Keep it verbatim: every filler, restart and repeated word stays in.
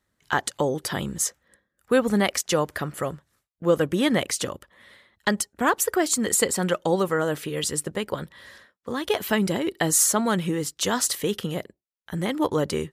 At all times. Where will the next job come from? Will there be a next job? And perhaps the question that sits under all of our other fears is the big one. Will I get found out as someone who is just faking it? And then what will I do?